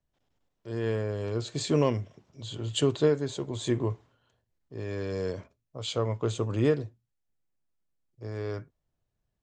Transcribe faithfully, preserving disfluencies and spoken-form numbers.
É, eu esqueci o nome. Deixa eu até ver se eu consigo é, achar alguma coisa sobre ele. É,